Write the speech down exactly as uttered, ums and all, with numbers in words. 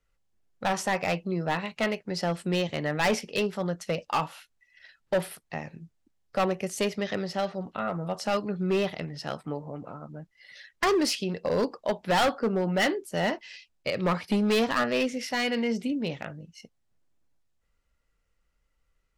Waar sta ik eigenlijk nu? Waar herken ik mezelf meer in? En wijs ik een van de twee af? Of um, kan ik het steeds meer in mezelf omarmen? Wat zou ik nog meer in mezelf mogen omarmen? En misschien ook, op welke momenten mag die meer aanwezig zijn en is die meer aanwezig?